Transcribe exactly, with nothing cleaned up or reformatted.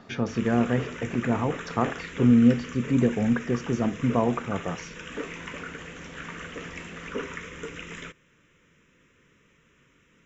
Ein rechteckiger Haupttrakt dominiert die Gliederung des gesamten Baukörpers.